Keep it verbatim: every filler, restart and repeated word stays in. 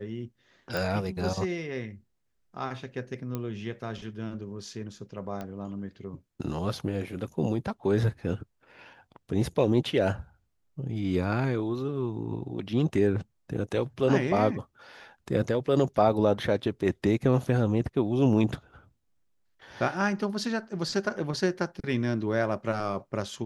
aí. O Ah, que que legal. você acha que a tecnologia está ajudando você no seu trabalho lá no metrô? Nossa, me ajuda com muita coisa, cara. Principalmente I A. O I A eu uso o dia inteiro. Tem até o plano Ah, é? pago. Tem até o plano pago lá do ChatGPT, que é uma ferramenta que eu uso muito. Tá. Ah, então você já você tá, você tá treinando ela para para